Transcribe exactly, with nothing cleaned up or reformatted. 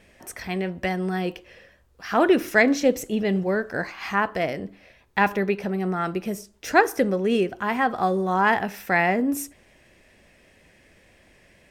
It's kind of been like, how do friendships even work or happen after becoming a mom? Because trust and believe, I have a lot of friends